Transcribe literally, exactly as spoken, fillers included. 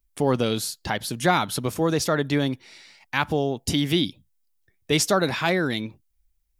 for those types of jobs. So before they started doing Apple T V, they started hiring